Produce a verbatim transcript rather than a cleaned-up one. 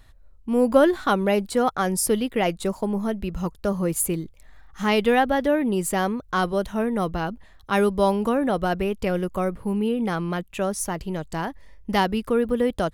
মোগল সাম্ৰাজ্য আঞ্চলিক ৰাজ্যসমূহত বিভক্ত হৈছিল, হায়দৰাবাদৰ নিজাম, আৱধৰ নৱাব আৰু বংগৰ নৱাবে তেওঁলোকৰ ভূমিৰ নামমাত্ৰ স্বাধীনতা দাবী কৰিবলৈ তৎপৰ হৈছিল।